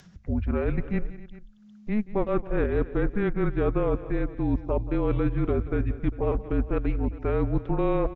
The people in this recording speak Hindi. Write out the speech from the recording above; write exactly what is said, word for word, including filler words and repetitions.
पूछ रहा है। लेकिन एक बात है, पैसे अगर ज्यादा आते हैं तो सामने वाला जो रहता है जिसके पास पैसा नहीं होता है वो थोड़ा